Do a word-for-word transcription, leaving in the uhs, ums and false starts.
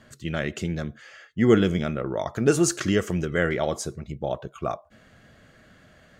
the United Kingdom, you were living under a rock. And this was clear from the very outset when he bought the club.